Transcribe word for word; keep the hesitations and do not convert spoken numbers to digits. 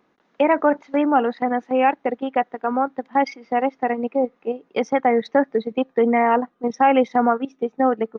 Erakordse võimalusena sai Arter kiigata ka Montepassi restorani kööki ja seda just õhtuse tipptunni ajal, mil saalis oma viisteist nõudlikku